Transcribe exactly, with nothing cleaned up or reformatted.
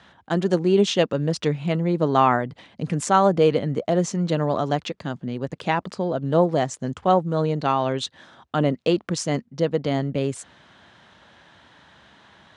under the leadership of Mister Henry Villard and consolidated in the Edison General Electric Company with a capital of no less than twelve million dollars on an eight percent dividend base.